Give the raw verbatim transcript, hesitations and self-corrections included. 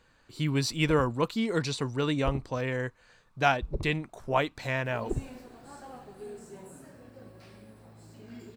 he was either a rookie or just a really young player that didn't quite pan out.